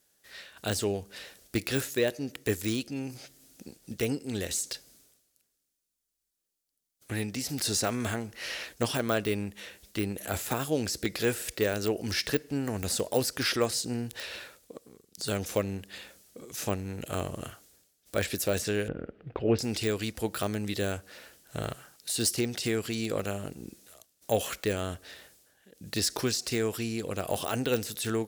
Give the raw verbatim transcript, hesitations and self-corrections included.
Also Begriff werdend, bewegen, denken lässt. Und in diesem Zusammenhang noch einmal den, den Erfahrungsbegriff, der so umstritten und das so ausgeschlossen, sagen von, von äh, beispielsweise großen Theorieprogrammen wie der äh, Systemtheorie oder auch der Diskurstheorie oder auch anderen soziologischen